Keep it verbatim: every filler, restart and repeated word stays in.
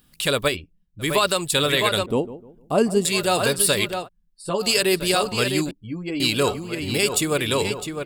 వ్యాఖ్యలపై వివాదం చెలరేగడంతో Al Jazeera website Saudi Arabia మరియు యుఏఈలో మే చివరిలో